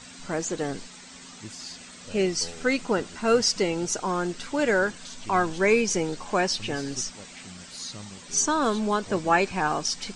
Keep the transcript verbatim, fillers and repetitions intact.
president. His frequent postings on Twitter are raising questions. Some want the White House to